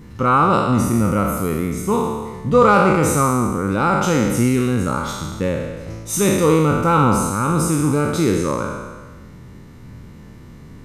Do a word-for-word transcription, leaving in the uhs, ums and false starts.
prava, mislim na bratstvo i jedinstvo, do radnika samoupravljača i civilne zaštite. Sve to ima tamo, samo se drugačije zove.